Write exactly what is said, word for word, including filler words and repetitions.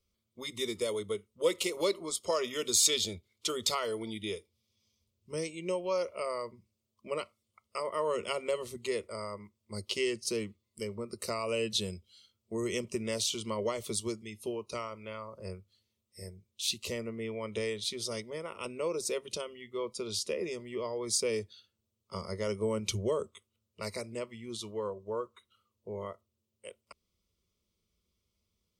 we did it that way. But what can, what was part of your decision to retire when you did? Man, you know what? Um, when I, I, I I'll never forget. Um, my kids they they went to college and we were empty nesters. My wife is with me full time now, and and she came to me one day and she was like, "Man, I, I noticed every time you go to the stadium, you always say, uh, I got to go into work." Like I never use the word work or